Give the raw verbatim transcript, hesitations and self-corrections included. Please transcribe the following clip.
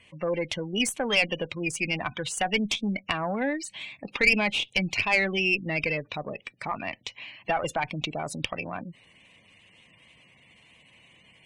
voted to lease the land to the police union after seventeen hours of pretty much entirely negative public comment. That was back in two thousand twenty-one.